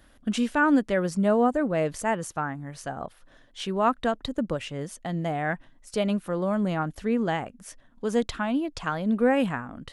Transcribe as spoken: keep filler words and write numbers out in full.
When she found that there was no other way of satisfying herself, she walked up to the bushes, and there, standing forlornly on three legs, was a tiny Italian greyhound.